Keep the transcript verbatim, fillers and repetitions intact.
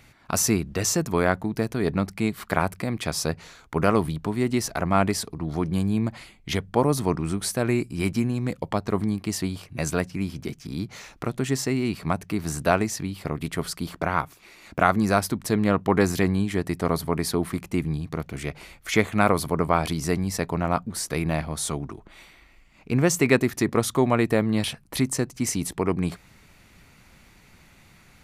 Asi deset vojáků této jednotky v krátkém čase podalo výpovědi z armády s odůvodněním, že po rozvodu zůstali jedinými opatrovníky svých nezletilých dětí, protože se jejich matky vzdaly svých rodičovských práv. Právní zástupce měl podezření, že tyto rozvody jsou fiktivní, protože všechna rozvodová řízení se konala u stejného soudu. Investigativci prozkoumali téměř třicet tisíc podobných